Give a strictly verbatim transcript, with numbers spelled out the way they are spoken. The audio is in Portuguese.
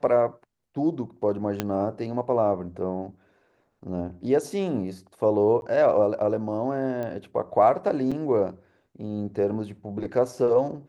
para tudo que pode imaginar tem uma palavra, então, né? E assim, isso que tu falou, é, o ale- alemão é, é tipo a quarta língua em termos de publicação